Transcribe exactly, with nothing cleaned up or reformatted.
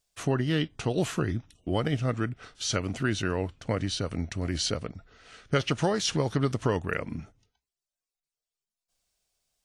forty-eight, toll-free, one eight hundred, seven three zero, two seven two seven. Pastor Preuss, welcome to the program.